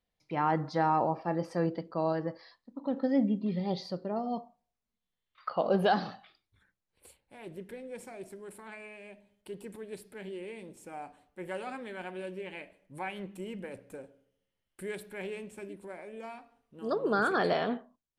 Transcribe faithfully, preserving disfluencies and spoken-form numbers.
spiaggia o a fare le solite cose, proprio qualcosa di diverso, però cosa? Eh, dipende, sai, se vuoi fare che tipo di esperienza, perché allora mi verrebbe da dire vai in Tibet, più esperienza di quella non, Non non ce n'è. male.